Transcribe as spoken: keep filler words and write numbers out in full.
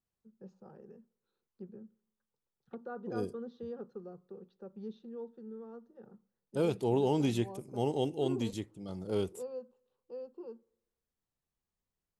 vesaire gibi. Hatta biraz E, bana şeyi hatırlattı o kitap. Yeşil Yol filmi vardı ya. evet, onu, onu İzlediysen diyecektim. muhakkak. Onu, onu, onu diyecektim ben de. Evet. Evet, evet, evet.